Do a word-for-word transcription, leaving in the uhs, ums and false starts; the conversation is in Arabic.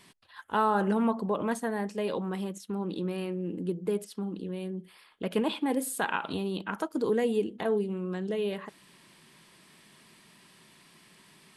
اه اللي هم كبار، مثلا تلاقي امهات اسمهم ايمان، جدات اسمهم ايمان. لكن احنا لسه ع- يعني اعتقد قليل قوي ما نلاقي